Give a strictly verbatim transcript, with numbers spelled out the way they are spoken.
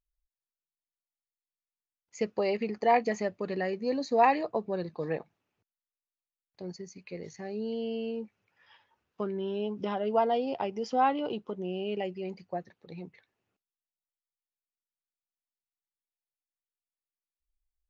Se puede filtrar ya sea por el I D del usuario o por el correo. Entonces, si quieres ahí, poner, dejar igual ahí I D de usuario y poner el I D veinticuatro, por ejemplo.